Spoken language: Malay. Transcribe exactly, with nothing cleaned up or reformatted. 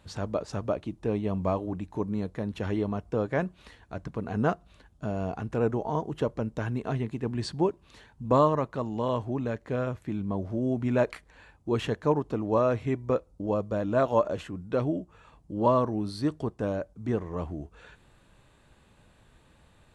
sahabat-sahabat kita yang baru dikurniakan cahaya mata kan, ataupun anak, uh, antara doa ucapan tahniah yang kita boleh sebut, barakallahu laka fil mawhubi lak wa syakartal wahib wa balagha ashuddahu wa ruziqta birrahu.